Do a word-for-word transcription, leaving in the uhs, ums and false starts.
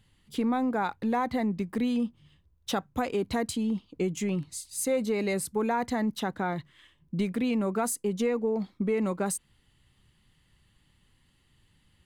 kimanga latan digiri cappa e tati e jui, sai je les bo latan chaka digiri nogas e jego be nogas.